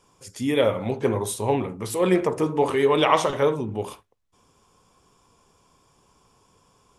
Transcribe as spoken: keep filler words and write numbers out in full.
كتيرة ممكن ارصهم لك، بس قول لي انت بتطبخ ايه، قول لي عشر حاجات تطبخها.